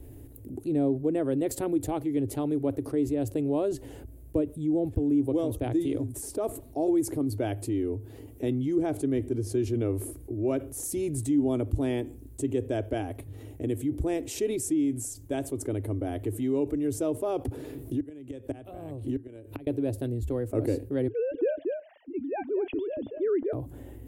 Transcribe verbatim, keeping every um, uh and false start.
you know, whenever. Next time we talk, you're going to tell me what the crazy-ass thing was, but you won't believe what well, comes back to you. Stuff always comes back to you, and you have to make the decision of what seeds do you want to plant to get that back. And if you plant shitty seeds, that's what's going to come back. If you open yourself up, you're going to get that oh, back. You're gonna. I got the best ending story for okay. us. Ready?